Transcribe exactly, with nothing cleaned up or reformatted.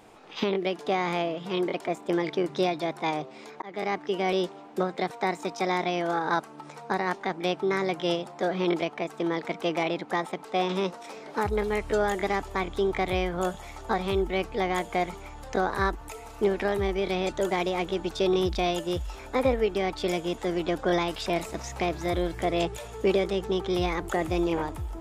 Hand brake क्या है, hand brake का इस्तेमाल क्यों किया जाता है। अगर आपकी गाड़ी बहुत रफ्तार से चला रहे हो आप और आपका ब्रेक ना लगे तो हैंड ब्रेक का इस्तेमाल करके गाड़ी रुका सकते हैं। और नंबर टू, अगर आप पार्किंग कर रहे हो और हैंड ब्रेक लगाकर तो आप न्यूट्रल में भी रहे तो गाड़ी आगे पीछे नहीं जाएगी। अगर वीडियो अच्छी लगी तो वीडियो को लाइक शेयर सब्सक्राइब ज़रूर करें। वीडियो देखने के लिए आपका धन्यवाद।